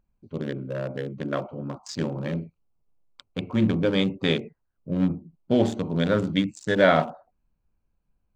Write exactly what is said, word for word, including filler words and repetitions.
Del de dell'automazione e quindi ovviamente un posto come la Svizzera